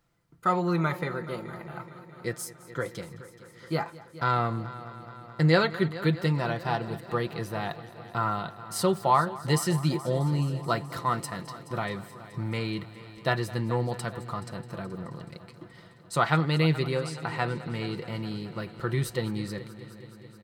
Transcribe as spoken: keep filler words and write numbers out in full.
Probably my favorite game right now. It's a great game. Yeah. Um, and the other good good thing that I've had with Break is that uh, so far, this is the only like content that I've made that is the normal type of content that I would normally make. So I haven't made any videos. I haven't made any, like, produced any music.